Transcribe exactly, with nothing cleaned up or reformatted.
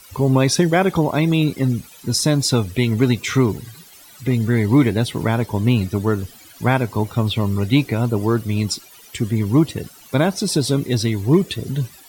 When I say radical, I mean in the sense of being really true, being very rooted. That's what radical means. The word radical comes from radika. The word means to be rooted. Monasticism is a rooted